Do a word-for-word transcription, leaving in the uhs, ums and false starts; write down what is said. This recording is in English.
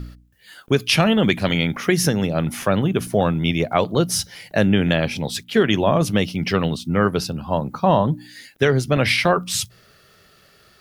With China becoming increasingly unfriendly to foreign media outlets and new national security laws making journalists nervous in Hong Kong, there has been a sharp